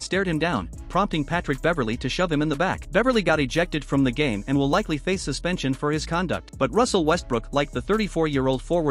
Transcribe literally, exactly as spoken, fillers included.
stared him down, prompting Patrick Beverley to shove him in the back. Beverley got ejected from the game and will likely face suspension for his conduct, but Russell Westbrook liked the thirty-four-year-old forward